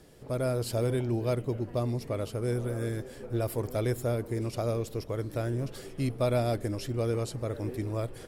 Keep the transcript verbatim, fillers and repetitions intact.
Para saber el lugar que ocupamos, para saber eh, la fortaleza que nos ha dado estos cuarenta años y para que nos sirva de base para continuar